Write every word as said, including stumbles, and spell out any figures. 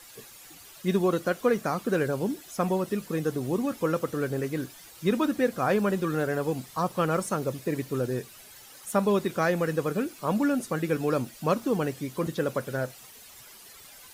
இது ஒரு தற்கொலை தாக்குதல் எனவும் சம்பவத்தில் குறைந்தது ஒருவர் கொல்லப்பட்டுள்ள நிலையில் இருபது பேர் காயமடைந்துள்ளனர் எனவும் ஆப்கான் அரசாங்கம் தெரிவித்துள்ளது. சம்பவத்தில் காயமடைந்தவர்கள் ஆம்புலன்ஸ் வண்டிகள் மூலம் மருத்துவமனைக்கு கொண்டு செல்லப்பட்டனர்.